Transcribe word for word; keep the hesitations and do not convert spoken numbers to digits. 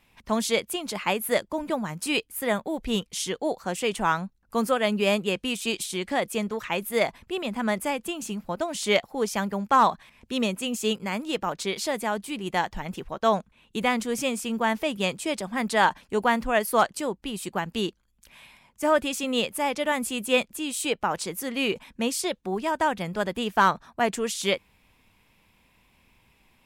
同时禁止孩子共用玩具、私人物品、食物和睡床。工作人员也必须时刻监督孩子，避免他们在进行活动时互相拥抱，避免进行难以保持社交距离的团体活动。一旦出现新冠肺炎确诊患者，有关托儿所就必须关闭。最后提醒你，在这段期间继续保持自律，没事不要到人多的地方，外出时